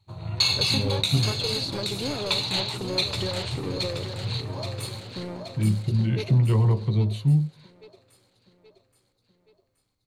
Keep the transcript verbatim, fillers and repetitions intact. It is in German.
Es gibt manche, manche gehen aber auch zur Hauptschule oder zur Realschule oder, ja. Ich stimme dir hundert Prozent zu.